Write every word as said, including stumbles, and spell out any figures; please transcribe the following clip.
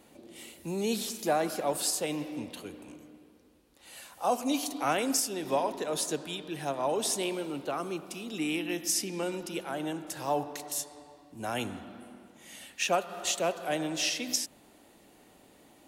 Nicht gleich auf Senden drücken. Auch nicht einzelne Worte aus der Bibel herausnehmen und damit die Lehre zimmern, die einem taugt. Nein, statt einen Shitstorm